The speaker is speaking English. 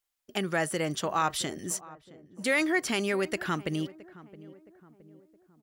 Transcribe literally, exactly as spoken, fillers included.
and residential options. During her tenure with the company,